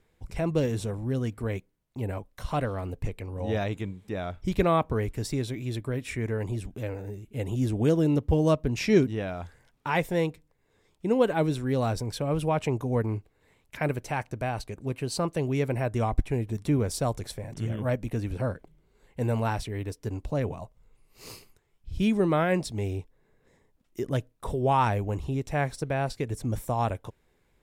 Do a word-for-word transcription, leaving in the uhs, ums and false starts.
Kemba is a really great, you know, cutter on the pick and roll. Yeah, he can. Yeah, he can operate because he is a, he's a great shooter and he's uh, and he's willing to pull up and shoot. Yeah, I think. You know what I was realizing? So I was watching Gordon kind of attack the basket, which is something we haven't had the opportunity to do as Celtics fans mm-hmm. yet, right? Because he was hurt. And then last year he just didn't play well. He reminds me, it, like Kawhi, when he attacks the basket, it's methodical.